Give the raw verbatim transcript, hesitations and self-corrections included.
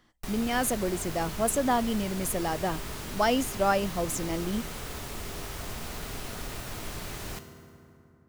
ವಿನ್ಯಾಸಗೊಳಿಸಿದ ಹೊಸದಾಗಿ ನಿರ್ಮಿಸಲಾದ ವೈಸ್ ರಾಯ್ ಹೌಸಿನಲ್ಲಿ